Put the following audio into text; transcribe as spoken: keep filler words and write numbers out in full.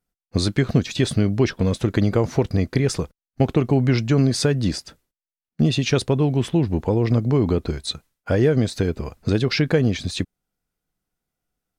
Запихнуть в тесную бочку настолько некомфортные кресла мог только убежденный садист. Мне сейчас по долгу службы положено к бою готовиться, а я вместо этого затекшие конечности